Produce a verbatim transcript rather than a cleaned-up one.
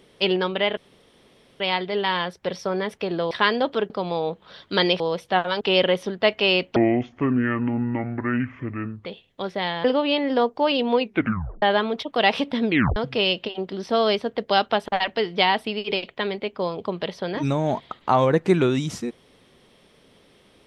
el nombre real de las personas que lo dejando por como manejó estaban, que resulta que todos tenían un nombre diferente. O sea, algo bien loco y muy da mucho coraje también, ¿no? Que, que incluso eso te pueda pasar pues ya así directamente con, con personas. No, ahora que lo dices,